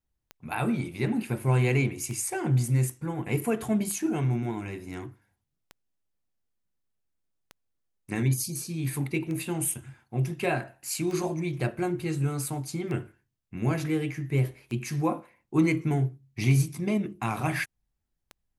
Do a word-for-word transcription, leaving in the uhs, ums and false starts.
Bah oui, évidemment qu'il va falloir y aller, mais c'est ça un business plan. Et il faut être ambitieux à un moment dans la vie, hein. Non mais si, si, il faut que tu aies confiance. En tout cas, si aujourd'hui tu as plein de pièces de un centime, moi je les récupère. Et tu vois, honnêtement, j'hésite même à racheter.